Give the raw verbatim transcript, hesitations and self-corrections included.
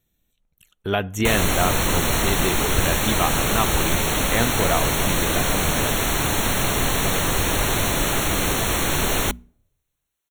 L'azienda, con sede operativa a Napoli, è ancora oggi della famiglia.